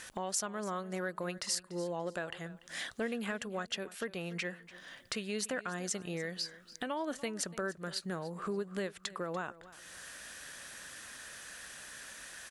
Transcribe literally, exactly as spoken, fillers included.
All summer long they were going to school all about him, learning how to watch out for danger, to use their eyes and ears, and all the things a bird must know who would live to grow up.